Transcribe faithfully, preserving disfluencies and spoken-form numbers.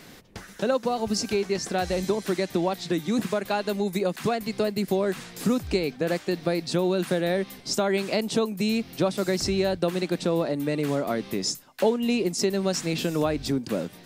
Hello po, ako po si Katie Estrada, and don't forget to watch the Youth Barkada movie of twenty twenty-four, Fruitcake, directed by Joel Ferrer, starring Enchong D, Joshua Garcia, Dominic Ochoa, and many more artists. Only in cinemas nationwide June twelfth.